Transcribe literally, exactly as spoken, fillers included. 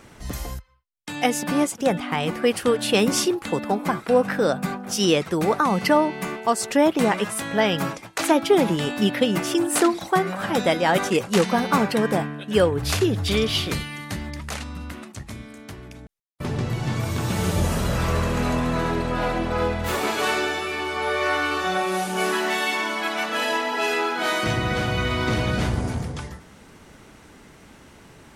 S B S 电台推出全新普通话播客《解读澳洲 Australia Explained》，在这里你可以轻松欢快地了解有关澳洲的有趣知识。